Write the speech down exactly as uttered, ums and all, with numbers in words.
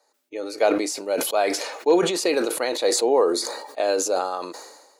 you know, there's got to be some red flags. What would you say to the franchisors as, um,